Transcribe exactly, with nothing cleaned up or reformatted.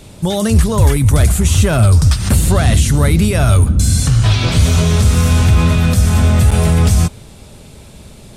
Morning Glory Breakfast Show. Fresh Radio.